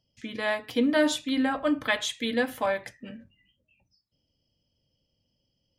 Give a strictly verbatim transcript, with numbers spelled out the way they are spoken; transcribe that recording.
Spiele, Kinderspiele und Brettspiele folgten.